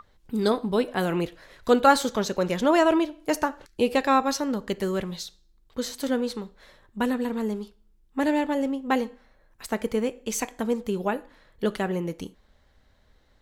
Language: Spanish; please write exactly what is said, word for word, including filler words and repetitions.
No voy a dormir. Con todas sus consecuencias. No voy a dormir, ya está. ¿Y qué acaba pasando? Que te duermes. Pues esto es lo mismo. Van a hablar mal de mí. Van a hablar mal de mí, vale. Hasta que te dé exactamente igual lo que hablen de ti.